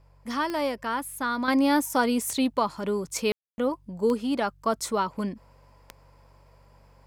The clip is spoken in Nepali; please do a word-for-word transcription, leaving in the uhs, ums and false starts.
मेघालयका सामान्य सरीसृपहरू छेपारो, गोही र कछुवा हुन्।